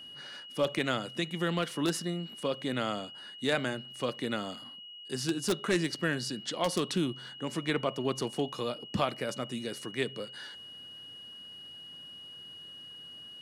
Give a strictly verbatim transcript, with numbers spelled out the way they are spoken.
Fucking uh, thank you very much for listening. Fucking uh, yeah, man. Fucking uh, it's it's a crazy experience. And also, too, don't forget about the What's So Full podcast. Not that you guys forget, but